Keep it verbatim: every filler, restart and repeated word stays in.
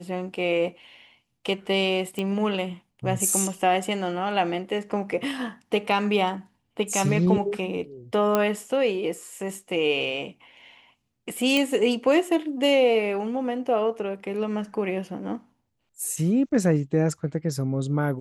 en que, que te estimule, así como estaba diciendo, ¿no? La mente es como que ¡ah! Te cambia, te cambia Sí, como que todo esto y es este, sí, es, y puede ser de un momento a otro, que es lo más curioso, ¿no? sí, pues ahí te das cuenta que somos magos.